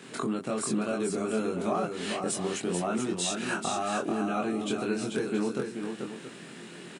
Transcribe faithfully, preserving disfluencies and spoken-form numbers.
Na talasima Radio Beograda dva, ja sam Boris Milovanović, a u narednih četrdeset pet minuta